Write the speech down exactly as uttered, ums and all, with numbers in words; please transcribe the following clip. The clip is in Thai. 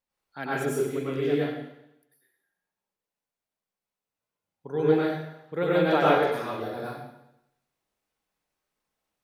อ่านหนังสือพิมพ์วันนี้ยังรู้ไหมเรื่องนั้นกลายเป็นข่าวใหญ่แล้ว